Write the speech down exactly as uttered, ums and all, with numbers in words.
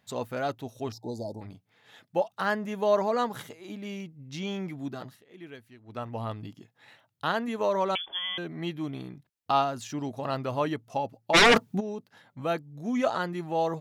مسافرت تو خوش گذرونی. با اندی وارهول هم خیلی جینگ بودن، خیلی رفیق بودن با هم دیگه. اندی وارهول هم میدونین از شروع کننده های پاپ آرت بود و گویا اندی وارهول